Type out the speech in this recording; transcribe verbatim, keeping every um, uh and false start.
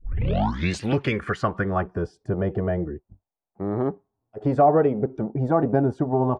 He's looking for something like this to make him angry. Mm-hmm. Like he's already with the, he's already been in the Super Bowl enough